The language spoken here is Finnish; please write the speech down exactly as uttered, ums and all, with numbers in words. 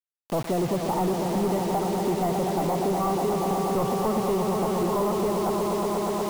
Sosiaalisessa älykkyydestä, sisäisestä motivaatiosta, jos positiivisesta psykologiasta,